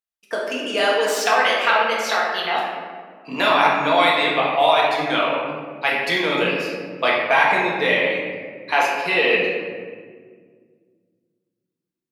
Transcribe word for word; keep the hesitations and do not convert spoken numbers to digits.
Wikipedia was started. How did it start? Do you know? No, I have no idea, but all I do know, I do know this. Like back in the day, as a kid,